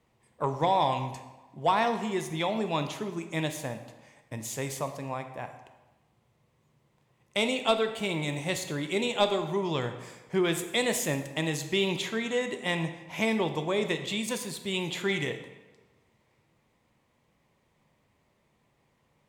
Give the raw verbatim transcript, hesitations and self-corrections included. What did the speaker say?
or wronged while he is the only one truly innocent and say something like that? Any other king in history, any other ruler who is innocent and is being treated and handled the way that Jesus is being treated,